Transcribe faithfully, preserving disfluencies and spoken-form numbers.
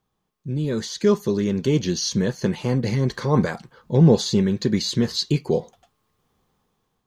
Neo skillfully engages Smith in hand-to-hand combat, almost seeming to be Smith's equal.